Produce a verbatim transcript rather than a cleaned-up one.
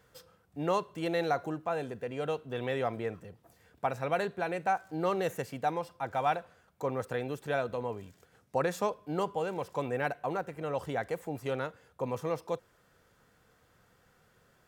no tienen la culpa del deterioro del medio ambiente. Para salvar el planeta no necesitamos acabar con nuestra industria del automóvil. Por eso no podemos condenar a una tecnología que funciona como son los coches.